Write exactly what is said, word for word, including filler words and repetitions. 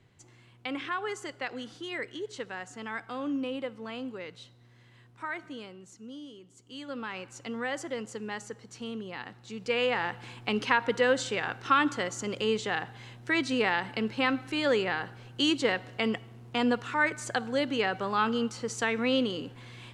And how is it that we hear, each of us, in our own native language? Parthians, Medes, Elamites, and residents of Mesopotamia, Judea and Cappadocia, Pontus and Asia, Phrygia and Pamphylia, Egypt and, and the parts of Libya belonging to Cyrene,